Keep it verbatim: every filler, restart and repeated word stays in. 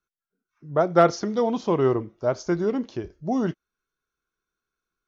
Ben dersimde onu soruyorum. Derste diyorum ki bu